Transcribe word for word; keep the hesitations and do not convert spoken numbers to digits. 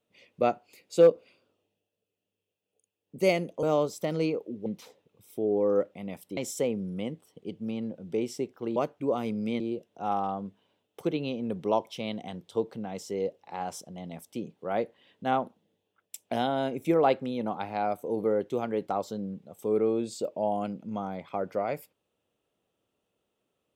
But so then, well, Stanley went for N F T. When I say mint, it means basically, what do I mean? Um, putting it in the blockchain and tokenize it as an N F T, right? Now, uh, if you're like me, you know, I have over two hundred thousand photos on my hard drive.